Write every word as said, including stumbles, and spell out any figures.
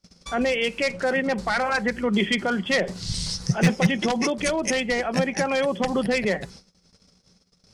અને એક એક કરીને પાડવા જેટલું ડિફિકલ્ટ છે. અને પછી થોબડું કેવું થઈ જાય, અમેરિકાનું એવું થોબડું થઈ જાય.